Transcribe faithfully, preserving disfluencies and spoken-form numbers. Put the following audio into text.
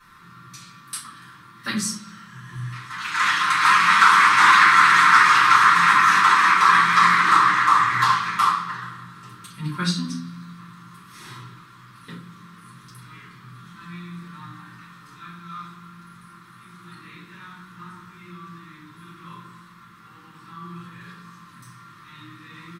Thanks. Any questions? Yep.